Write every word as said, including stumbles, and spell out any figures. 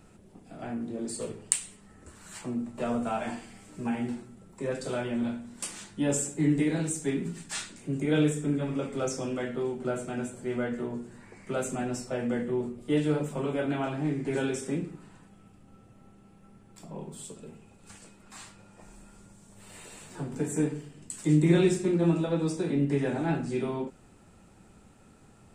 I am really sorry, हम क्या बता रहे हैं, नाइन तेरह चला गया मेरा। Yes, integral spin, integral spin का मतलब plus one by two, plus minus three by two, plus minus five by two, ये जो है फॉलो करने वाले हैं इंटीग्रल स्पिन। ओह सॉरी, हम फिर से इंटीग्रल स्पिन का मतलब है दोस्तों इंटीजर है ना, जीरो